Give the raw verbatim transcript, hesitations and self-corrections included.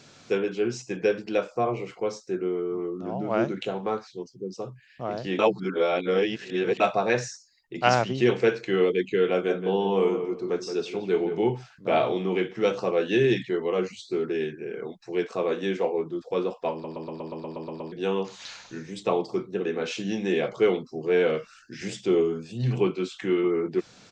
T'avais déjà vu, c'était David Lafarge, je crois, c'était le, le Non, neveu ouais. de Karl Marx ou un truc comme ça, et Ouais. qui est là de la, la, il avait la paresse et qui Ah expliquait oui. en fait qu'avec euh, l'avènement euh, d'automatisation des robots, bah, Ouais. on n'aurait plus à travailler et que voilà, juste les, les- on pourrait travailler genre deux trois heures par bien, juste à entretenir les machines et après on pourrait euh, juste euh, vivre de ce que de